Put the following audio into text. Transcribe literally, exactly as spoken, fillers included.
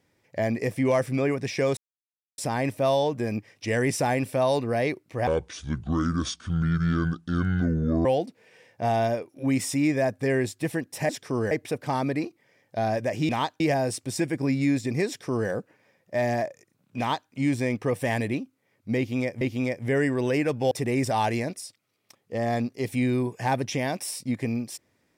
And if you are familiar with the show Seinfeld and Jerry Seinfeld, right? Perhaps the greatest comedian in the world. Uh, we see that there's different types of comedy uh, that he not he has specifically used in his career, uh, not using profanity, making it making it very relatable to today's audience. And if you have a chance, you can